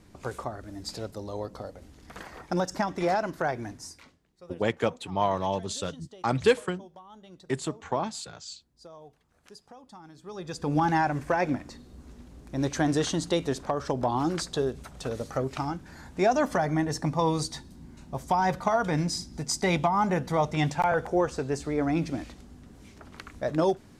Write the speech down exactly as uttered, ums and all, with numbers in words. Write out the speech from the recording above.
upper carbon instead of the lower carbon. And let's count the atom fragments. So wake up tomorrow and all of a sudden, I'm different. It's a process. So this proton is really just a one atom fragment. In the transition state, there's partial bonds to, to the proton. The other fragment is composed of five carbons that stay bonded throughout the entire course of this rearrangement. At no